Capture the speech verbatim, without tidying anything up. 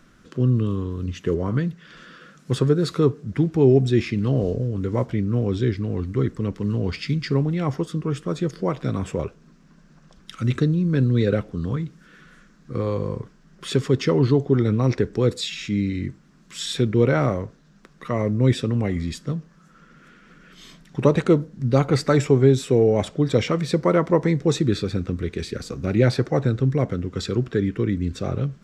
pun uh, niște oameni, o să vedeți că după optzeci și nouă, undeva prin nouăzeci, nouăzeci și doi până până nouăzeci și cinci, România a fost într-o situație foarte nasoală. Adică nimeni nu era cu noi, uh, se făceau jocurile în alte părți și se dorea ca noi să nu mai existăm. Cu toate că dacă stai să o vezi, să o asculți așa, vi se pare aproape imposibil să se întâmple chestia asta. Dar ea se poate întâmpla pentru că se rup teritorii din țară,